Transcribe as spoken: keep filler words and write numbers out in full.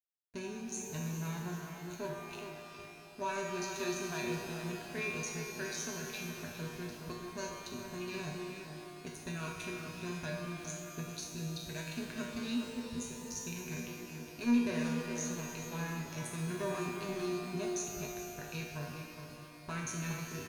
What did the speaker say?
Leaves and the novel Folk. Wide was chosen by Oprah Winfrey as her first selection for Oprah's Book Club two point oh. It's been optioned for film by Witherspoon's production company, Pacific Standard. Amy Bell was selected Wild as the number one indie next pick for April. Barnes and Noble